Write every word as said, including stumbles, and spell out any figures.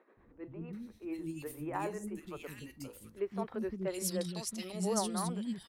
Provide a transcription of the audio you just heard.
Les centres de stérilisation sont nombreux en Inde.